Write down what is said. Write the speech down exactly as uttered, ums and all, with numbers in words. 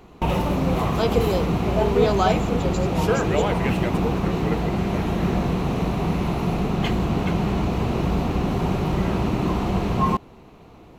Like in, the, in real life, or just? Sure, in real life, you guys got to work with